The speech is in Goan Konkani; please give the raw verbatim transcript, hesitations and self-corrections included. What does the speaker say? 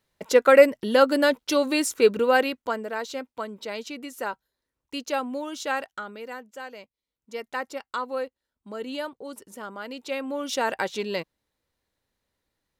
ताचे कडेन लग्न चोवीस फेब्रुवारी पंदराशें पंच्यांयशीं दिसा तिच्या मूळ शार आमेरांत जालें जें ताचे आवय मरियम उझ झामानीचेंय मूळ शार आशिल्लें.